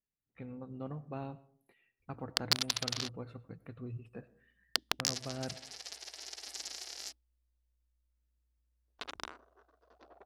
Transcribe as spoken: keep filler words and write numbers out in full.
que no, no nos va a aportar mucho al grupo eso que, que tú dijiste. No nos va a dar